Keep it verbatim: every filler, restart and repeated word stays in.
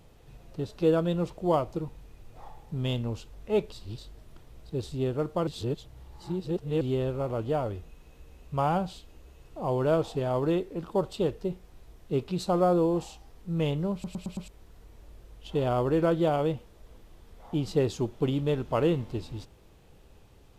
Entonces queda menos cuatro menos X, se cierra el paréntesis, ¿sí? Se cierra la llave, más, ahora se abre el corchete, X a la dos menos, se abre la llave y se suprime el paréntesis.